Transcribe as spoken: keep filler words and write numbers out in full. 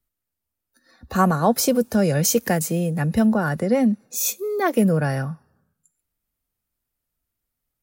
밤 아홉 시부터 열 시까지 남편과 아들은 신나게 놀아요.